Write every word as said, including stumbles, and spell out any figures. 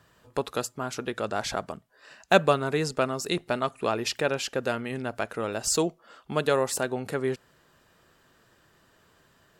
Podcast második adásában. Ebben a részben az éppen aktuális kereskedelmi ünnepekről lesz szó, Magyarországon kevés